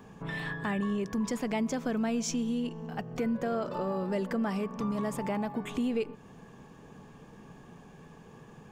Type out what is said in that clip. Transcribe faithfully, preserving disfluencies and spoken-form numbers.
आणि तुमच्या सगळ्यांच्या फरमाईशीही अत्यंत वेलकम आहेत. तुम्हाला सगळ्यांना कुठलीही वे